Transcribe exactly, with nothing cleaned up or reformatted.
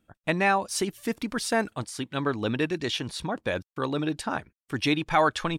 And now, save fifty percent on Sleep Number limited edition smart beds for a limited time. For J D Power twenty